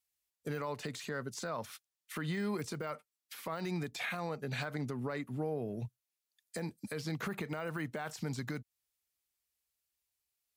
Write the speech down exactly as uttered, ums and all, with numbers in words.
and it all takes care of itself. For you, it's about finding the talent and having the right role. And as in cricket, not every batsman's a good